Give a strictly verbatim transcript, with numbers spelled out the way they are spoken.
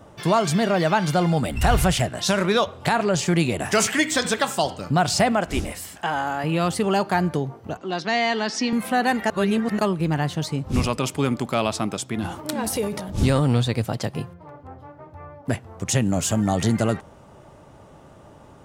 Actuals més rellevants del moment. Fel Feixedes. Servidor. Carles Xuriguera. Jo escric sense cap falta. Mercè Martínez. Uh, jo, si voleu, canto. Les veles s'inflaran, que collim el Guimarà, això sí. Nosaltres podem tocar la Santa Espina. Ah, sí, oi tant. Jo no sé què faig aquí. Bé, potser no són els intel·lectuals.